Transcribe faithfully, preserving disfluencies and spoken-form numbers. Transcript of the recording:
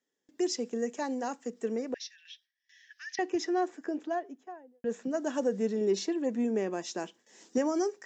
Bir şekilde kendini affettirmeyi başarır. Ancak yaşanan sıkıntılar iki aile arasında daha da derinleşir ve büyümeye başlar. Leman'ın